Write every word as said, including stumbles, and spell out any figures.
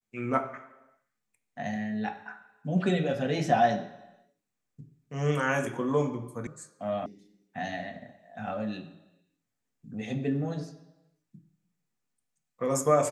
لا. آه لا. ممكن يبقى فريسة عادي. امم عادي كلهم بيبقوا فريسة. اه, آه هقول بيحب الموز. خلاص بقى.